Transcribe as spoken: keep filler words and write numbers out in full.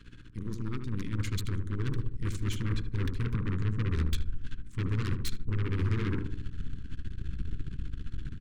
It was not in the interest of good, efficient, or capable government for that already here